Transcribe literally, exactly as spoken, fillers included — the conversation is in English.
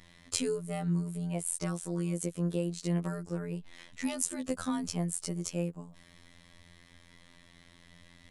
Two of them, moving as stealthily as if engaged in a burglary, transferred the contents to the table.